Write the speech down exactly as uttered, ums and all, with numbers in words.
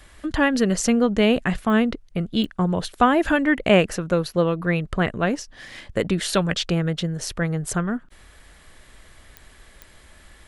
Sometimes in a single day, I find and eat almost five hundred eggs of those little green plant lice that do so much damage in the spring and summer.